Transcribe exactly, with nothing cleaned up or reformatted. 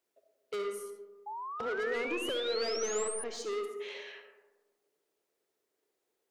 is holding on to Sarah right now because she's